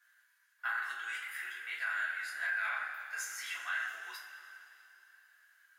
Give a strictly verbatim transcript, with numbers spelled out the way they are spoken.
Andere durchgeführte Meta-Analysen ergaben, dass es sich um einen robusten